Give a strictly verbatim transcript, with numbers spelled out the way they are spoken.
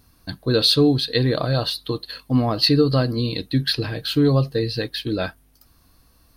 Kuidas show's eri ajastud omavahel siduda nii, et üks läheks sujuvalt teiseks üle?